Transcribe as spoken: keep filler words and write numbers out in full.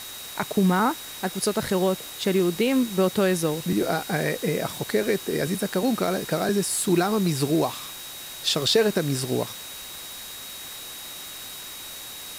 עקומה על קבוצות אחרות של יהודים באותו אזור. בדיוק, החוקרת עזיזה קרום קרא, קרא לזה סולם המזרוח, שרשרת המזרוח.